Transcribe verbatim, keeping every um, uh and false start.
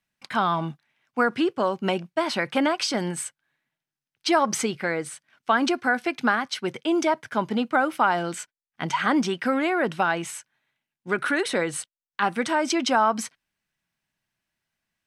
dot com, where people make better connections. Job seekers, find your perfect match with in-depth company profiles and handy career advice. Recruiters, advertise your jobs